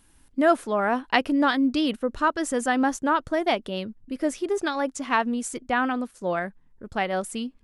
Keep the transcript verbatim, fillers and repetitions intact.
No, Flora, I cannot indeed, for Papa says I must not play that game, because he does not like to have me sit down on the floor, replied Elsie.